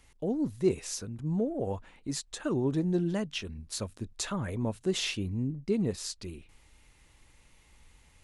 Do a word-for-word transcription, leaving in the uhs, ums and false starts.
All this and more is told in the legends of the time of the Qin dynasty.